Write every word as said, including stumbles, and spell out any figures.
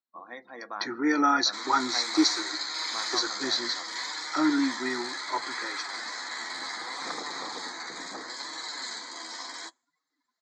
To realize one's dissent is a person's only real obligation.